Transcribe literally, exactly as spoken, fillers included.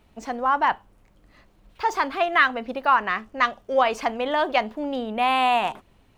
ฉันว่าแบบถ้าฉันให้นางเป็นพิธีกรนะนางอวยฉันไม่เลิกยันพรุ่งนี้แน่